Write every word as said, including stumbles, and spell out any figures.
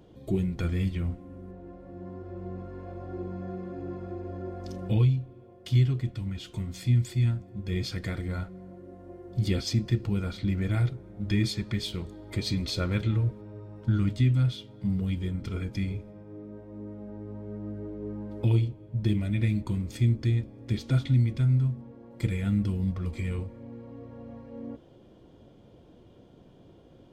cuenta de ello. Hoy quiero que tomes conciencia de esa carga y así te puedas liberar de ese peso que sin saberlo lo llevas muy dentro de ti. Hoy, de manera inconsciente, te estás limitando creando un bloqueo.